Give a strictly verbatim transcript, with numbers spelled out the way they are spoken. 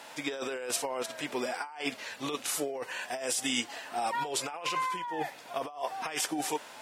together as far as the people that I looked for as the uh, most knowledgeable people about high school football.